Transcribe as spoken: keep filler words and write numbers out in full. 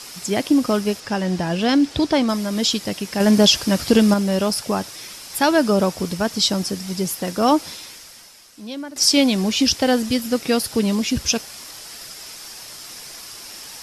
z jakimkolwiek kalendarzem. Tutaj mam na myśli taki kalendarz, na którym mamy rozkład całego roku dwa tysiące dwudziestego. Nie martw się, nie musisz teraz biec do kiosku, nie musisz przekonać